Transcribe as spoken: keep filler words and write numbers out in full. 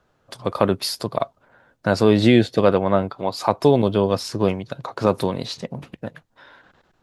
とかカルピスとか、なんかそういうジュースとかでもなんかもう砂糖の量がすごいみたいな。角砂糖にしてもみたいな。